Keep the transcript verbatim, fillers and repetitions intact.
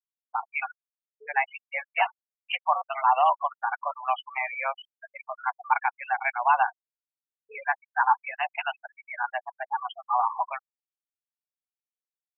de la eficiencia y, por otro lado, contar con unos medios, es decir, con unas embarcaciones renovadas y unas instalaciones que nos permitieran desempeñar nuestro trabajo con